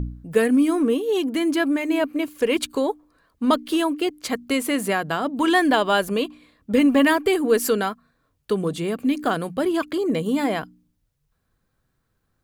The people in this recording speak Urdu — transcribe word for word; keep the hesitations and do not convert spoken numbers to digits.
گرمیوں میں ایک دن جب میں نے اپنے فریج کو مکھیوں کے چھتے سے زیادہ بلند آواز میں بھنبھناتے ہوئے سنا تو مجھے اپنے کانوں پر یقین نہیں آیا!